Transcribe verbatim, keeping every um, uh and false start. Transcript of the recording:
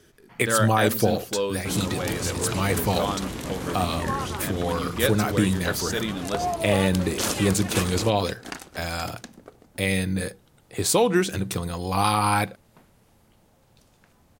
it's my fault that he did this. It's my fault um, for for not being there for him. And he ends up killing his father. Uh, and his soldiers end up killing a lot